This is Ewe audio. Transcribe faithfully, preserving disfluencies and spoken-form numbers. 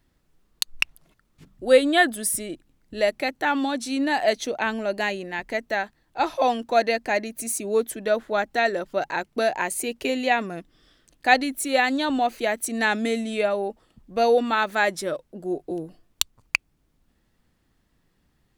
Wòe nye du si le ketamɔ dzi ne ètso aŋlɔgã yina keta. Exɔ ŋkɔ ɖe kaɖiti si wotu ɖe ƒua ta le ƒe akpe asiekɛlia me. Kaɖitia nye mɔfiati na meliawo be womava dze go o.